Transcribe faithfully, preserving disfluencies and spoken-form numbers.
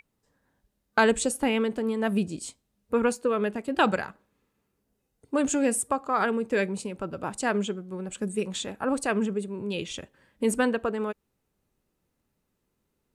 ale przestajemy to nienawidzić. Po prostu mamy takie, dobra, mój brzuch jest spoko, ale mój tyłek mi się nie podoba. Chciałabym, żeby był na przykład większy, albo chciałabym, żeby był mniejszy, więc będę podejmować